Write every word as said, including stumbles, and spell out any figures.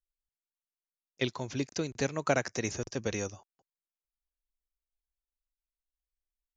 El conflicto interno caracterizó este período.